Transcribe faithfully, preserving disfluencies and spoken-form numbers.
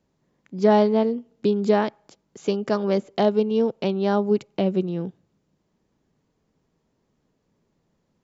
Jalan Binjai Sengkang West Avenue and Yarwood Avenue